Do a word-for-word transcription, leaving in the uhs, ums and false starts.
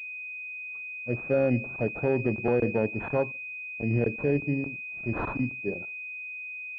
A friend had told the boy about the shop, and he had taken his seat there.